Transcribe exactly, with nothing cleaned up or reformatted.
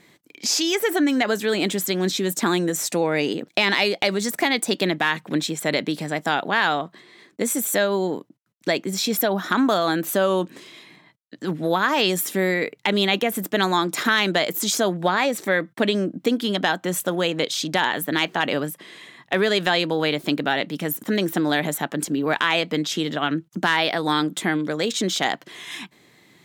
She said something that was really interesting when she was telling this story. And I, I was just kind of taken aback when she said it because I thought, wow, this is so, like, she's so humble and so wise for, I mean, I guess it's been a long time, but it's just so wise for putting, thinking about this the way that she does. And I thought it was a really valuable way to think about it because something similar has happened to me where I have been cheated on by a long-term relationship.